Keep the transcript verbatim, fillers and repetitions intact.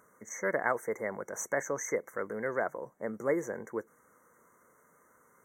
It's sure to outfit him with a special ship for lunar revel, emblazoned with